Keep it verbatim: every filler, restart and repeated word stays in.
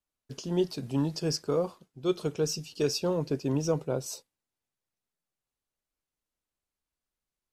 Cette limite du Nutri-Score, d'autres classifications ont été mises en place.